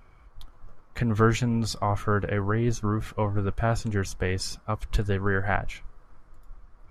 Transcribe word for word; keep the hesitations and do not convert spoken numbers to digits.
Conversions offered a raised roof over the passenger space up to the rear hatch.